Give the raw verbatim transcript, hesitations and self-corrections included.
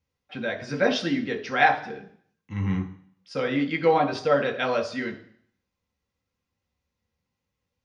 after that? Because eventually you get drafted. Mm-hmm. So you, you go on to start at L S U.